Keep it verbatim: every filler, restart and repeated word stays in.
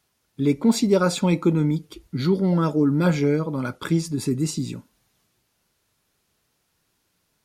Les considérations économiques joueront un rôle majeur dans la prise de ces décisions.